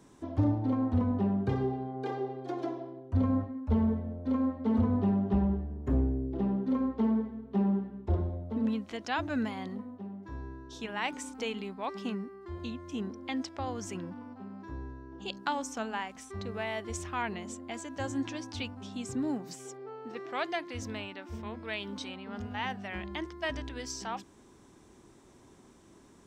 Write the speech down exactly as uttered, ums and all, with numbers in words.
Meet the Doberman. He likes daily walking, eating and posing. He also likes to wear this harness as it doesn't restrict his moves. The product is made of full-grain genuine leather and padded with soft